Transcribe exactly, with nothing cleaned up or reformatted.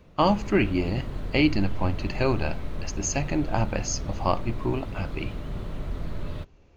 After a year, Aidan appointed Hilda as the second abbess of Hartlepool Abbey.